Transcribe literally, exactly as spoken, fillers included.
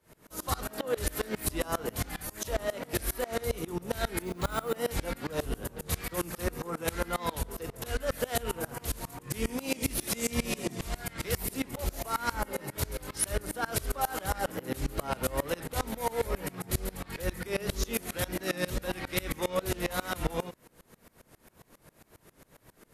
fatto essenziale, c'è che sei un animale da guerra, con te vorrei una notte terra terra, dimmi di sì, che si può fare senza sparare parole d'amore, perché ci prende, perché vogliamo.